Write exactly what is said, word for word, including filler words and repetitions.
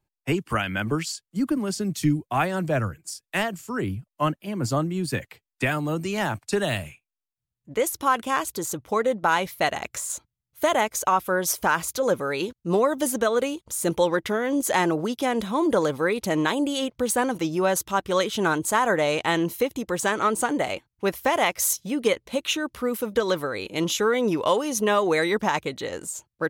Hey, Prime members, you can listen to Eye on Veterans ad-free on Amazon Music. Download the app today. This podcast is supported by FedEx. FedEx offers fast delivery, more visibility, simple returns, and weekend home delivery to ninety-eight percent of the U S population on Saturday and fifty percent on Sunday. With FedEx, you get picture proof of delivery, ensuring you always know where your package is. Return